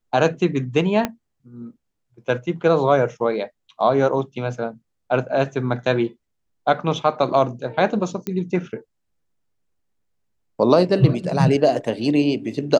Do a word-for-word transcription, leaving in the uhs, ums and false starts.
ارتب الدنيا م- بترتيب كده صغير شويه، اغير اوضتي مثلا، أرت- ارتب مكتبي، اكنس حتى الارض. الحاجات البسيطه دي بتفرق. والله ده اللي بيتقال عليه بقى تغييري، بتبدأ